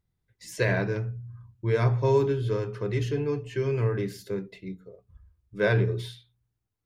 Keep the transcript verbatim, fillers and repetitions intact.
He said, "We uphold the traditional journalistic values".